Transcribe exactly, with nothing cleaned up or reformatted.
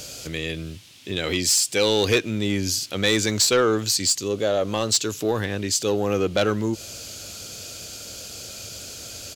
I mean, you know, he's still hitting these amazing serves. He's still got a monster forehand. He's still one of the better moves.